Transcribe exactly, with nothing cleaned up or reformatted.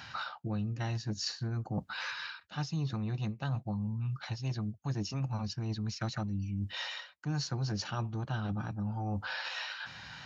我应该是吃过，它是一种有点淡黄，还是一种或者金黄色的一种小小的鱼，跟手指差不多大吧，然后